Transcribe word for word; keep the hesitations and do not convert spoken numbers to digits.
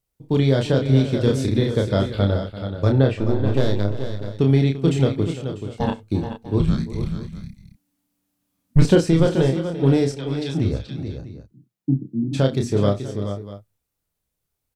पूरी आशा थी कि जब सिगरेट का कारखाना बनना शुरू हो जाएगा तो मेरी कुछ ना कुछ तरक्की हो जाएगी। मिस्टर सेवक ने उन्हें इसका वचन दिया। इच्छा के सिवा